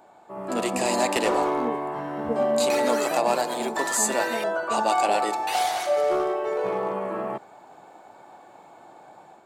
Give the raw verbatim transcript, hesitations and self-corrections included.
取り替えなければ君の傍らにいることすらはばかられる。